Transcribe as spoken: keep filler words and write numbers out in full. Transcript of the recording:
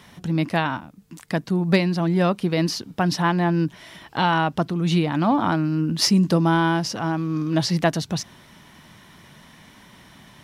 Primer que, que tu vens a un lloc i vens pensant en uh, patologia, no? En símptomes, en necessitats especials.